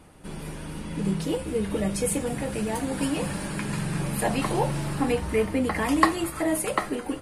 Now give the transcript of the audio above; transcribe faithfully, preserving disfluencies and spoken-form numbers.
देखिए बिल्कुल अच्छे से बनकर तैयार हो गई है। सभी को हम एक प्लेट में निकाल लेंगे इस तरह से बिल्कुल